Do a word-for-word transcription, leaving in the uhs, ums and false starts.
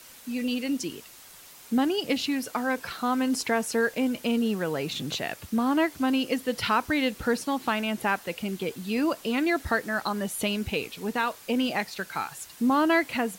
You need Indeed. Money issues are a common stressor in any relationship. Monarch Money is the top-rated personal finance app that can get you and your partner on the same page without any extra cost. Monarch has